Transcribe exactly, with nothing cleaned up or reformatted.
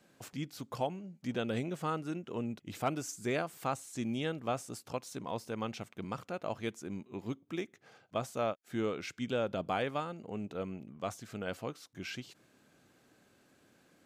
auf die zu kommen, die dann dahin gefahren sind. Und ich fand es sehr faszinierend, was es trotzdem aus der Mannschaft gemacht hat, auch jetzt im Rückblick, was da für Spieler dabei waren und ähm, was die für eine Erfolgsgeschichte